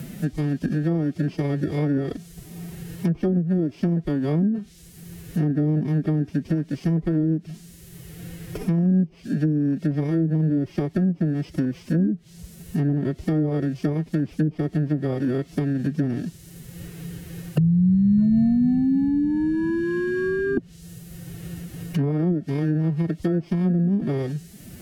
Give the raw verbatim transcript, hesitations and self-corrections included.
بطاقة إزالة صعد آلات. Until the village sample run, and then I'm going to take the sample rate times the desired number of seconds, in this case three, and I'm going to play out exactly three seconds of audio from the beginning. Alright, now you know how to play sound in MATLAB.